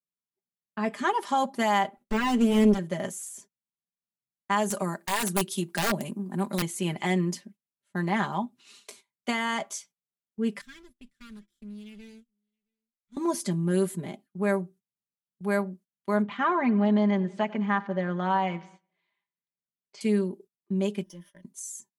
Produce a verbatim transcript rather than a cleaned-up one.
I kind of hope that by the end of this, as or as we keep going, I don't really see an end for now, that we kind of become a community, almost a movement, where, where we're empowering women in the second half of their lives to make a difference,